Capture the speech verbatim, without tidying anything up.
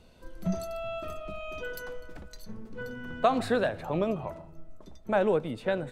当时在城门口卖落地签的是